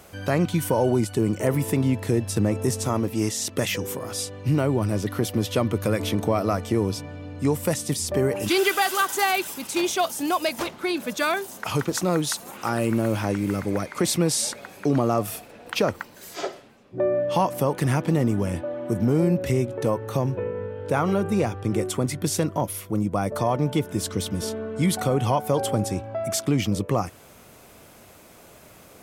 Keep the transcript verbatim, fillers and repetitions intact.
Thank you for always doing everything you could to make this time of year special for us. No one has a Christmas jumper collection quite like yours. Your festive spirit... And gingerbread latte with two shots and nutmeg whipped cream for Joe. I hope it snows. I know how you love a white Christmas. All my love, Joe. Heartfelt can happen anywhere with moon pig dot com. Download the app and get twenty percent off when you buy a card and gift this Christmas. Use code heartfelt twenty. Exclusions apply.